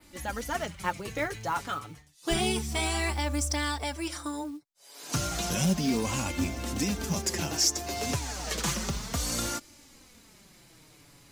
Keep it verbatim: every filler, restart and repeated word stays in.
December seventh at wayfair dot com. Wayfair, every style, every home. Radio Hagen, der Podcast.